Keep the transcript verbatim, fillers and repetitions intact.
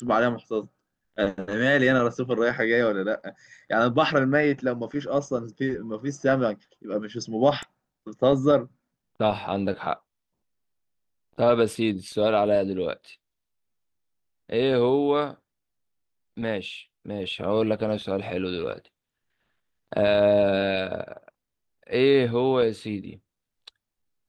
مكتوب عليها محفظة. انا مالي انا رصيف الرايحة جاية ولا لا؟ يعني البحر الميت لو مفيش اصلا في مفيش سمك يبقى مش اسمه بحر. بتهزر. صح، عندك حق. طب يا سيدي، السؤال عليا دلوقتي. ايه هو؟ ماشي ماشي، هقول لك انا سؤال حلو دلوقتي. آه... ايه هو يا سيدي؟